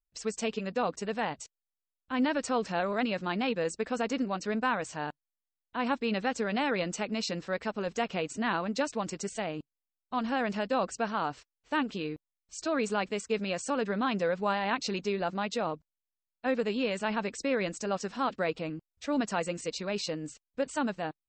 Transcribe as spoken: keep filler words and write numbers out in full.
was taking the dog to the vet. I never told her or any of my neighbors because I didn't want to embarrass her. I have been a veterinarian technician for a couple of decades now and just wanted to say, on her and her dog's behalf, thank you. Stories like this give me a solid reminder of why I actually do love my job. Over the years I have experienced a lot of heartbreaking, traumatizing situations, but some of the